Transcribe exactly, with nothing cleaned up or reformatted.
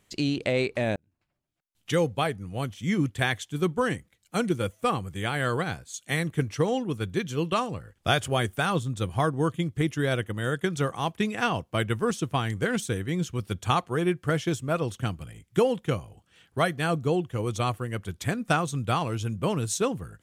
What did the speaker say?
E A N. Joe Biden wants you taxed to the brink, under the thumb of the I R S, and controlled with a digital dollar. That's why thousands of hardworking, patriotic Americans are opting out by diversifying their savings with the top-rated precious metals company, Goldco. Right now, Goldco is offering up to ten thousand dollars in bonus silver